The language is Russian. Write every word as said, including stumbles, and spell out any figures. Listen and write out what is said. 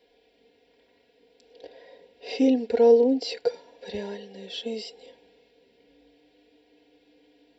фильм про лунтика в реальной жизни